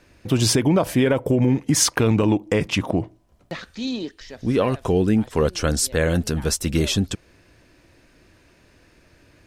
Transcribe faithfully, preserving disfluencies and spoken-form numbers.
de segunda-feira como um escândalo ético. We are calling for a transparent investigation to